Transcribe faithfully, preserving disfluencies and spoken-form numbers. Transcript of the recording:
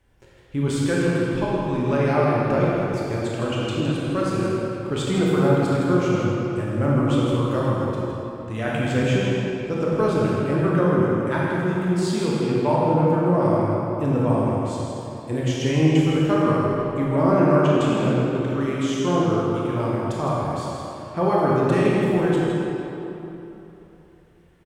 He was scheduled to publicly lay out indictments against Argentina's president, Cristina Fernández de Kirchner, and members of her government. The accusation that the president and her government actively concealed the involvement of Iran in the bombings. In exchange for the cover-up, Iran and Argentina would create stronger economic ties. However, the day before his